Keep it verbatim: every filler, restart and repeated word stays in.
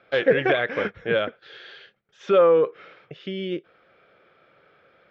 Right, exactly. Yeah. So he